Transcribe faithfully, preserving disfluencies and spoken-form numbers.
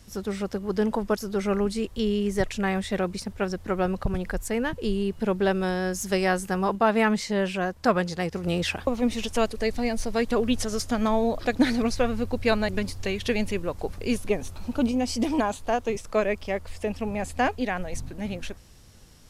Bardzo dużo tych budynków, bardzo dużo ludzi i zaczynają się robić naprawdę problemy komunikacyjne i problemy z wyjazdem. Obawiam się, że to będzie najtrudniejsze. Obawiam się, że cała tutaj fajansowa i ta ulica zostaną tak na dobrą sprawę wykupione i będzie tutaj jeszcze więcej bloków. Jest gęsto. Godzina siedemnasta to jest korek jak w centrum miasta i rano jest największy.